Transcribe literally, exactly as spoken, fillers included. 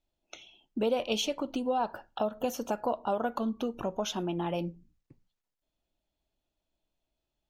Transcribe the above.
Bere exekutiboak aurkeztutako aurrekontu proposamenaren.